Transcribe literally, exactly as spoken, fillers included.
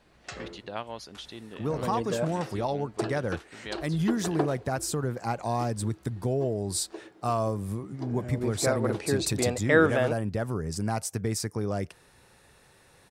We'll accomplish more if we all work together. And usually, like, that's sort of at odds with the goals of what people are setting out to, to, to, to do, whatever that endeavor is. And that's to basically, like,